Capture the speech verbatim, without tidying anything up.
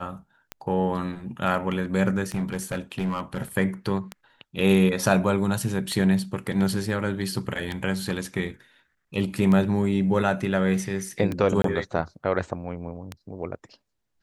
con árboles verdes, siempre está el clima perfecto, eh, salvo algunas excepciones, porque no sé si habrás visto por ahí en redes sociales que el clima es muy volátil a veces, En todo el mundo llueve. está, ahora está muy, muy, muy, muy volátil.